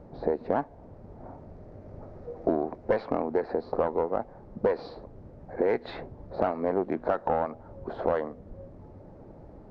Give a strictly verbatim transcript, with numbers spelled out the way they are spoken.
sreća u pesme u deset slogova, bez reči, samo melodiju kako on u svojim